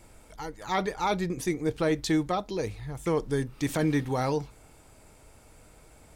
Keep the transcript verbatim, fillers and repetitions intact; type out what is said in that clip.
I, I, I didn't think they played too badly. I thought they defended well.